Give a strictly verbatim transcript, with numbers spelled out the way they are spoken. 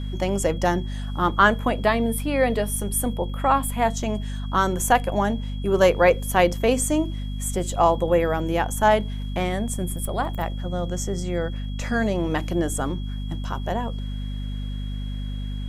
Things I've done um, on point diamonds here and just some simple cross hatching on the second one. You would lay it right side facing, stitch all the way around the outside, and since it's a lap back pillow, this is your turning mechanism, and pop it out.